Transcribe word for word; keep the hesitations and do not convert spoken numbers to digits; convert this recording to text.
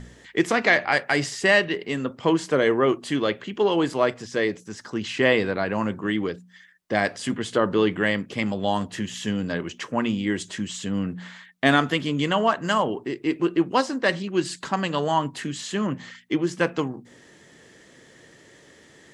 It's like I, I, I said in the post that I wrote too, like people always like to say it's this cliche that I don't agree with, that superstar Billy Graham came along too soon, that it was twenty years too soon. And I'm thinking, you know what? No, it, it, it wasn't that he was coming along too soon. It was that the